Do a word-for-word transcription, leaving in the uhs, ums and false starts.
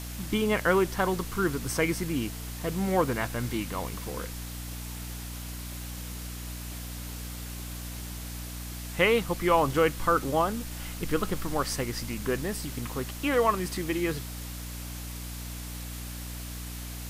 being an early title to prove that the Sega C D had more than F M V going for it. Hey, hope you all enjoyed part one. If you're looking for more Sega C D goodness, you can click either one of these two videos